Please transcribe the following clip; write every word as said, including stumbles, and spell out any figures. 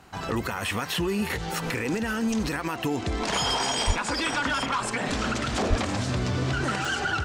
Lukáš Vaculík v kriminálním dramatu. Já jsem tě viděl, že nás práskne!